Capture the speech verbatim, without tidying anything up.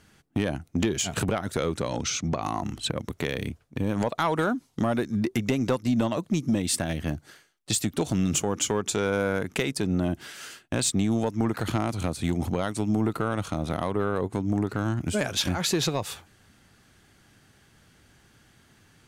Ja, dus ja. gebruikte auto's, bam, zo oké. Uh, wat ouder, maar de, de, ik denk dat die dan ook niet meestijgen. Het is natuurlijk toch een soort, soort uh, keten. Uh, als nieuw wat moeilijker gaat, dan gaat de jong gebruikt wat moeilijker. Dan gaat de ouder ook wat moeilijker. Dus, nou ja, de schaarste is eraf.